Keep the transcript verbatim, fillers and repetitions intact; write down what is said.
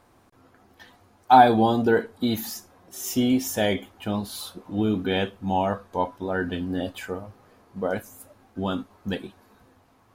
I wonder if C-sections will get more popular than natural births one day.